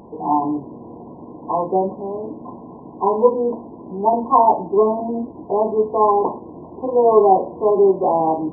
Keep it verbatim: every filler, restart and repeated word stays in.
um, al dente, and maybe one part drain, add your salt, put a little of that shredded um,